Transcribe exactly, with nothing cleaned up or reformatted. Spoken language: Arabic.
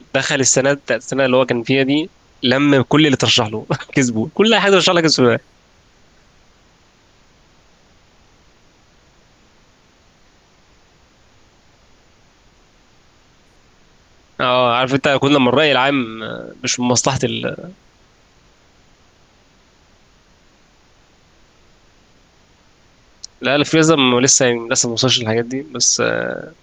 دخل السنه بتاعت السنه اللي هو كان فيها دي، لم كل اللي ترشح له كسبوا، كل حاجه ترشح لك كسبوا. اه عارف انت، كل لما الراي العام مش من مصلحه ال... لا الفريزم لسه يعني لسه ما وصلش للحاجات دي، بس